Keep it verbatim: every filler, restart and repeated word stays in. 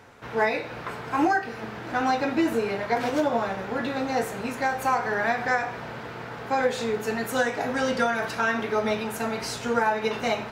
right? I'm working, and I'm like, I'm busy, and I've got my little one, and we're doing this, and he's got soccer, and I've got photo shoots, and it's like, I really don't have time to go making some extravagant thing.